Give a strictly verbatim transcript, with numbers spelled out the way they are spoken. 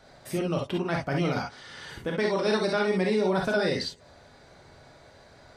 Nocturna española. Pepe Cordero, ¿qué tal? Bienvenido, buenas tardes.